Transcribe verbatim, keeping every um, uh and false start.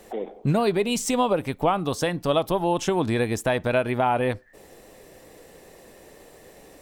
Noi benissimo, perché quando sento la tua voce vuol dire che stai per arrivare.